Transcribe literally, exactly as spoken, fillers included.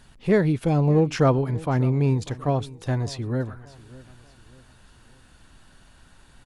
Here he found little trouble in finding means to cross the Tennessee River.